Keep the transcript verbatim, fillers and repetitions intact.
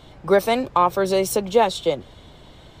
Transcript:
Griffin offers a suggestion.